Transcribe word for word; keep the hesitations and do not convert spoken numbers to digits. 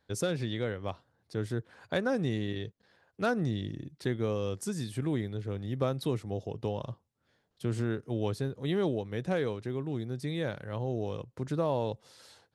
也算是一个人吧。就是，哎，那你，那你这个自己去露营的时候，你一般做什么活动啊？就是我先，因为我没太有这个露营的经验，然后我不知道，